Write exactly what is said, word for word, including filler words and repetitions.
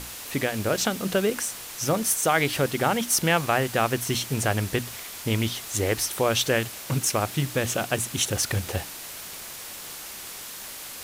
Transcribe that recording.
Figur in Deutschland unterwegs. Sonst sage ich heute gar nichts mehr, weil David sich in seinem Bit nämlich selbst vorstellt und zwar viel besser, als ich das könnte.